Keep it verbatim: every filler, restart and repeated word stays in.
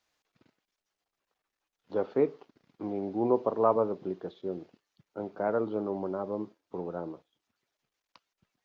De fet, ningú no parlava d'aplicacions, encara els anomenàvem programes.